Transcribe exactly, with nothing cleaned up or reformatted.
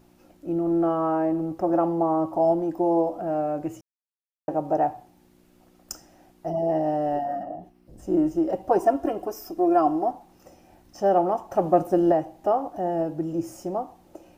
in un, in un programma comico eh, che si chiama Cabaret. Eh, sì, sì. E poi sempre in questo programma c'era un'altra barzelletta eh, bellissima